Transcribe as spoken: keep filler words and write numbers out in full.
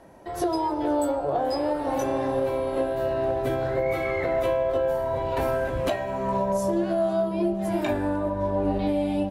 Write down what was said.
Don't know why.